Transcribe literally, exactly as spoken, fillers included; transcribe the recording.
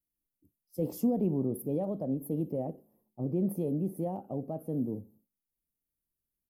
Sexuari buruz gehiagotan hitz egiteak audientzia indizea aupatzen du.